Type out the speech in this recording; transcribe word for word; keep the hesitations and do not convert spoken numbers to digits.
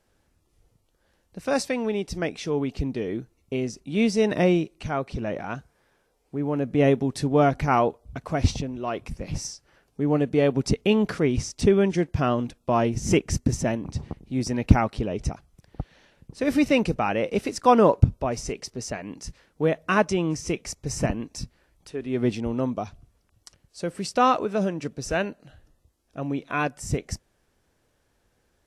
The first thing we need to make sure we can do is, using a calculator, we want to be able to work out a question like this. We want to be able to increase two hundred pounds by six percent using a calculator. So if we think about it, if it's gone up by six percent, we're adding six percent to the original number. So if we start with one hundred percent and we add six percent,